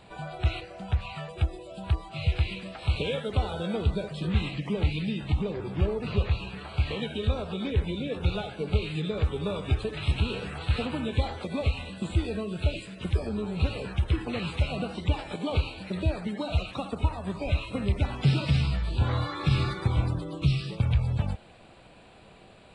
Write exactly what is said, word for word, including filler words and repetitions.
Everybody knows that you need to glow, you need to glow, to glow, to glow. And if you love to live, you live the life the way you love to love, you take you good. Cause when you got the glow, you see it on your face, you feel it in your head. People understand that you got the glow, and they'll be well, cause the power's there when you got the glow.